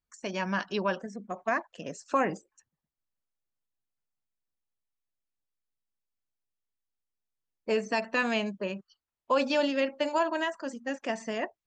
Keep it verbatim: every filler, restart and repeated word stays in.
se llama igual que su papá, que es Forrest. Exactamente. Oye, Oliver, tengo algunas cositas que hacer.